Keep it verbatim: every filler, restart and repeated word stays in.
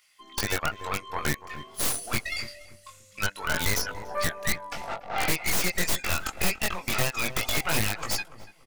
se levantó imponente. Whitney, naturaleza confiante. veintisiete ciudad, treinta combinado y me lleva a la cosa.